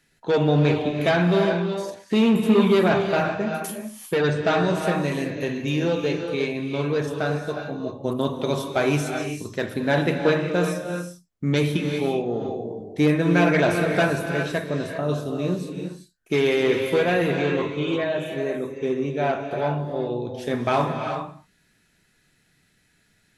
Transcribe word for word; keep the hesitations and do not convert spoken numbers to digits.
como mexicano sí influye bastante, pero estamos en el entendido de que no lo es tanto como con otros países, porque al final de cuentas México tiene una relación tan estrecha con Estados Unidos que fuera de ideologías y de lo que diga Trump o Sheinbaum,